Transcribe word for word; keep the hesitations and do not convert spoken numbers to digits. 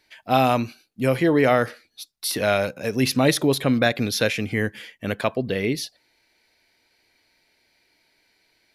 Um, you know, here we are, uh, at least my school is coming back into session here in a couple days.